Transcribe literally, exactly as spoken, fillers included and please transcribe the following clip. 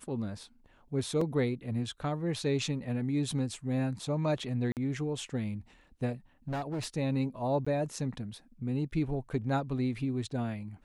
helpfulness was so great, and his conversation and amusements ran so much in their usual strain, that, notwithstanding all bad symptoms, many people could not believe he was dying.